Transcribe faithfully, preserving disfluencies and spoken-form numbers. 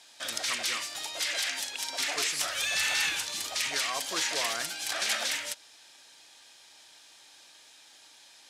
and come jump. Keep pushing. Here, I'll push Y.